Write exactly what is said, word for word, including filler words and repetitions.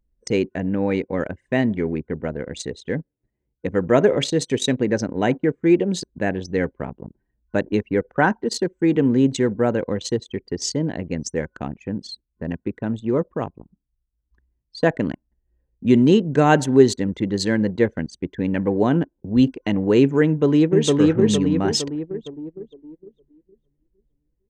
irritate, annoy, or offend your weaker brother or sister. If a brother or sister simply doesn't like your freedoms, that is their problem. But if your practice of freedom leads your brother or sister to sin against their conscience, then it becomes your problem. Secondly, you need God's wisdom to discern the difference between, number one, weak and wavering believers, believers, believers, believers, believers, believers, believers.